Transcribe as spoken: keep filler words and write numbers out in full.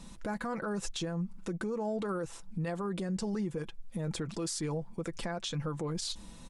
Back on Earth, Jim. The good old Earth. Never again to leave it, answered Lucille, with a catch in her voice.